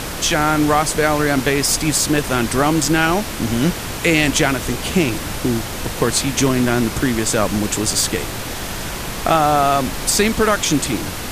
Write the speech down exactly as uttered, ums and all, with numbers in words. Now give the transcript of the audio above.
John Ross Valerie on bass, Steve Smith on drums now, mm-hmm. and Jonathan Cain, who, of course, he joined on the previous album, which was Escape. Um, same production team.